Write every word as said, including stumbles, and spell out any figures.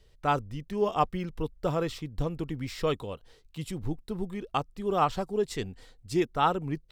তার দ্বিতীয় আপিল প্রত্যাহারের সিদ্ধান্তটি বিস্ময়কর। কিছু ভুক্তভোগীর আত্মীয়রা আশা করেছেন যে, তার মৃত্যুর